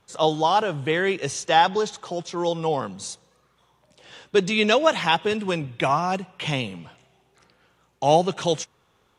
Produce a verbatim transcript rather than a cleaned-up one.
a lot of very established cultural norms. But do you know what happened when God came? All the culture